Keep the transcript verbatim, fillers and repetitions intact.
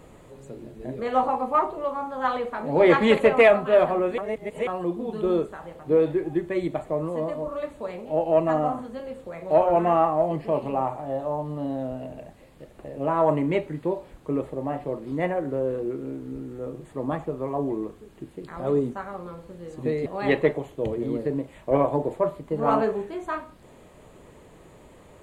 Mais le Roquefort, tout le monde dans les familles. Oui, et puis c'était un peu dans le goût de, de, de, du pays, parce qu'on c'était pour les fouets. On a, on a une chose là, on, là on aimait plutôt que le fromage ordinaire, le, le fromage de la houle, tu sais. Ah, ah oui, ça on en faisait. Ouais. Il était costaud. Il ouais. Alors le Roquefort c'était... Vous l'avez goûté ça?